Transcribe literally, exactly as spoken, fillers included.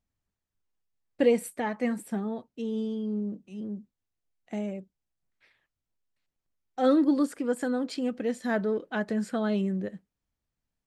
prestar atenção em, em é, ângulos que você não tinha prestado atenção ainda.